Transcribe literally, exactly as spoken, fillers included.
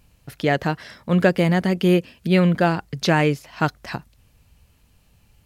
किया था। उनका कहना था कि ये उनका जायज़ हक़ था।